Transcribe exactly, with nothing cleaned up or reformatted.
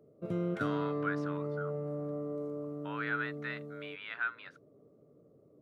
No, pues once. Obviamente mi vieja, mi esposa.